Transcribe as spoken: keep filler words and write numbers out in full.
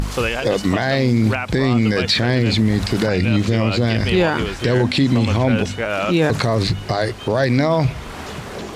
So they had the main thing that changed me today, you feel what I'm saying? Yeah. That will keep me humble. Yeah. Because like right now,